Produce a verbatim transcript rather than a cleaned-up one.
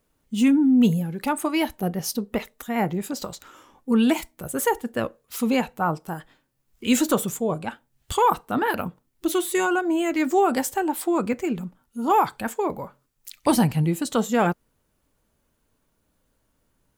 Ju mer du kan få veta, desto bättre är det ju förstås. Och lättaste sättet att få veta allt det här är ju förstås att fråga. Prata med dem. På sociala medier, våga ställa frågor till dem. Raka frågor. Och sen kan du ju förstås göra